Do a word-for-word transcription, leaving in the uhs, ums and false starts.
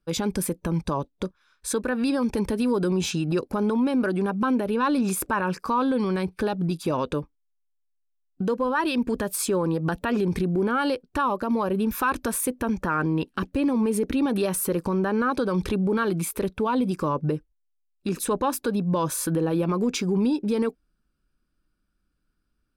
millenovecentosettantotto sopravvive a un tentativo d'omicidio quando un membro di una banda rivale gli spara al collo in un nightclub di Kyoto. Dopo varie imputazioni e battaglie in tribunale, Taoka muore di infarto a settanta anni, appena un mese prima di essere condannato da un tribunale distrettuale di Kobe. Il suo posto di boss della Yamaguchi Gumi viene